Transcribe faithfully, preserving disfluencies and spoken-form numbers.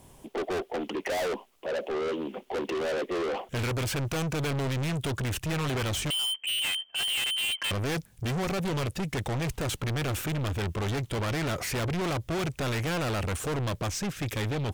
un poco complicado para poder continuar aquello. El representante del Movimiento Cristiano Liberación dijo a Radio Martí que con estas primeras firmas del proyecto Varela se abrió la puerta legal a la reforma pacífica y democrática